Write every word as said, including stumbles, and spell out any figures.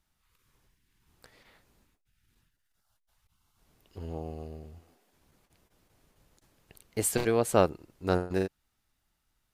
うーん。え、それはさ、なんで